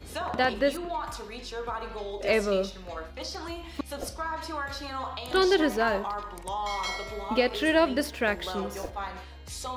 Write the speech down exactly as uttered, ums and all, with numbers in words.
So that if this you want to reach your body goal destination ever. more efficiently, subscribe to our channel and on the result, our blog. The blog get rid of distractions. You'll find so